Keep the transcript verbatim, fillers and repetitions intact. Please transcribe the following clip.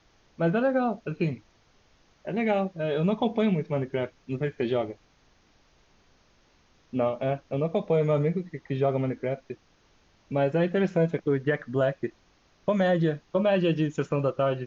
Mas é legal, assim, é legal. É, eu não acompanho muito Minecraft, não sei se você joga. Não, é, eu não acompanho meu amigo que, que joga Minecraft. Mas é interessante, é com o Jack Black. Comédia, comédia de sessão da tarde.